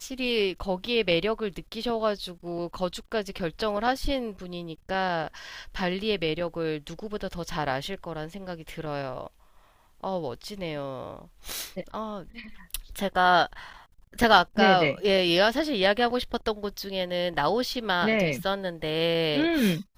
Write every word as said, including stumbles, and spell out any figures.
확실히 거기에 매력을 느끼셔가지고 거주까지 결정을 하신 분이니까 발리의 매력을 누구보다 더 잘 아실 거란 생각이 들어요. 어, 멋지네요. 네, 아, 제가 제가 아까 네네. 예, 얘가 사실 이야기하고 싶었던 곳 중에는 나오시마도 네. 있었는데 음,